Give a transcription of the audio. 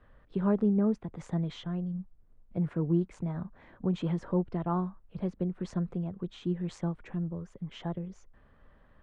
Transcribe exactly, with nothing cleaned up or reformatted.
He hardly knows that the sun is shining, and for weeks now, when she has hoped at all, it has been for something at which she herself trembles and shudders.